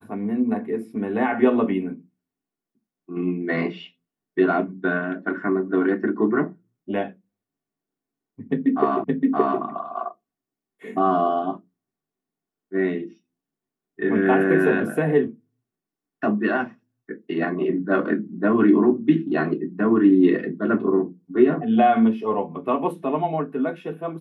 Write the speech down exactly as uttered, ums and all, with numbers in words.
اخمن لك اسم لاعب، يلا بينا. ماشي. بيلعب آه، في الخمس دوريات الكبرى. لا. آه آه آه ماشي. ما انت عايز تكسب آه بالسهل. طب بيلعب يعني الدو- الدوري أوروبي، يعني الدوري البلد أوروبية. لا مش اوروبا. طب بص، طالما ما قلتلكش خمس